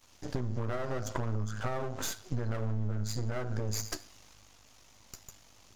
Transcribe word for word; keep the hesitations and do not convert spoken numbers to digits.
Temporadas con los Hawks de la Universidad de St.